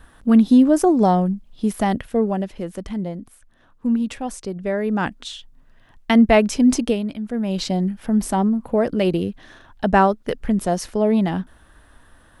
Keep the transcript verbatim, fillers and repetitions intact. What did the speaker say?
When he was alone, he sent for one of his attendants, whom he trusted very much, and begged him to gain information from some court lady about the Princess Florina.